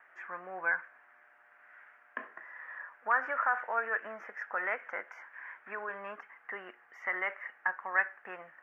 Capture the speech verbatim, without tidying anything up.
remover. Once you have all your insects collected, you will need to select a correct pin.